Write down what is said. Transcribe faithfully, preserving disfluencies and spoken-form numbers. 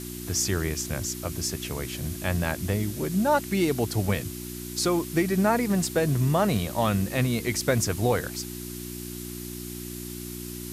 the seriousness of the situation and that they would not be able to win. So they did not even spend money on any expensive lawyers.